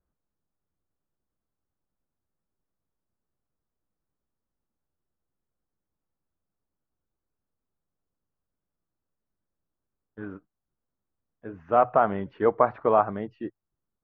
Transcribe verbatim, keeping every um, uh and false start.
Ex- Exatamente. Eu, particularmente,